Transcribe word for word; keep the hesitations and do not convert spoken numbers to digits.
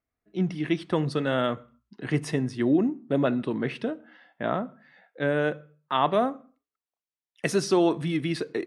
in die Richtung so einer Rezension, wenn man so möchte, ja, äh, aber es ist so, wie, wie es